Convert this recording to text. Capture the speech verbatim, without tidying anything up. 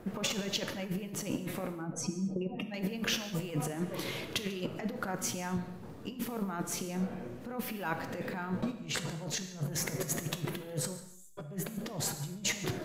posiadać jak najwięcej informacji, jak największą wiedzę, czyli edukacja, informacje, profilaktyka. Jeśli to potrzebne statystyki, które są bezlitosne, dziewięćdziesiąt